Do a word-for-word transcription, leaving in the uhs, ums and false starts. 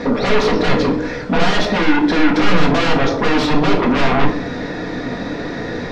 close attention. But I ask you to turn your Bibles, please, and look with me